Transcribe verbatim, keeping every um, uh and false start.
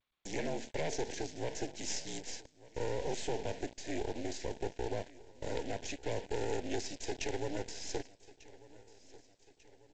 Jenom v Praze přes dvacet tisíc osob, abych si odmyslel poprvé, například měsíce červenec, srpen,